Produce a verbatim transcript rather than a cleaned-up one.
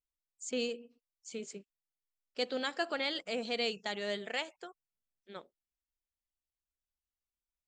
Sí, sí, sí. Que tú nazcas con él es hereditario, del resto, no.